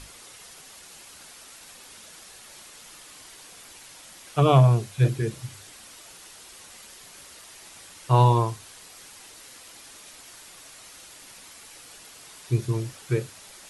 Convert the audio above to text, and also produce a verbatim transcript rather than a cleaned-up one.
哦，对对，哦，轻松，对。